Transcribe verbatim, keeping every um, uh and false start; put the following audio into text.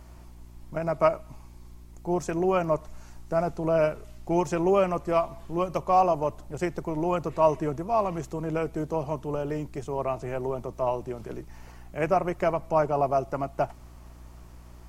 Mennäänpä kurssin luennot. Tänne tulee kurssin luennot ja luentokalvot, ja sitten kun luentotaltiointi valmistuu, niin löytyy tuohon tulee linkki suoraan siihen luentotaltiointiin. Eli ei tarvitse käydä paikalla välttämättä.